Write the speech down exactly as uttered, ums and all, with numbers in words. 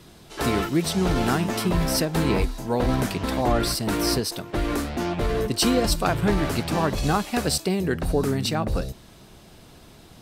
the original nineteen seventy-eight Roland Guitar Synth system. The G S five hundred guitar did not have a standard quarter inch output.